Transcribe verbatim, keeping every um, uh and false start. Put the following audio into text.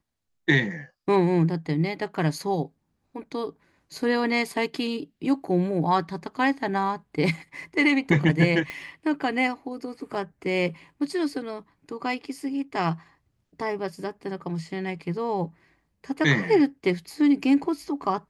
ええ。うんうん、だったよね。だからそう、本当それをね、最近よく思う。ああ、叩かれたなって。テレビとかで、なんかね、報道とかって、もちろんその度が行き過ぎた体罰だったのかもしれないけど、叩かれるっええ。て普通にげんこつとかあっ